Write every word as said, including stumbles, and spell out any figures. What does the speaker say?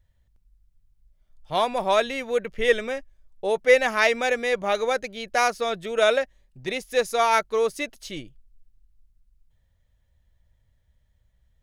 हम Hollywood film "ओपेनहाइमर"मे Bhagavad गीतासँ जुड़ल दृश्यसँ आक्रोशित छी।